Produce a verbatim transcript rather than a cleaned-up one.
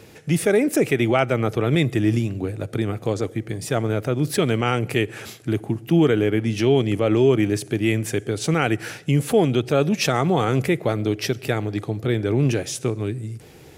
Differenze che riguardano naturalmente le lingue, la prima cosa a cui pensiamo nella traduzione, ma anche le culture, le religioni, i valori, le esperienze personali. In fondo traduciamo anche quando cerchiamo di comprendere un gesto, noi